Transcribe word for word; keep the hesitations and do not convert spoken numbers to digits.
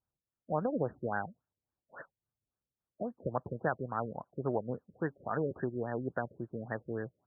哇，那个西安，哎，怎么评价兵马俑？就是我们是强烈推荐，还是一般推荐，还是